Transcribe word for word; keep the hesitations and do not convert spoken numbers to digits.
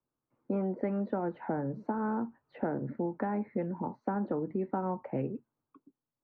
現正在長沙長富街勸學生早啲返屋企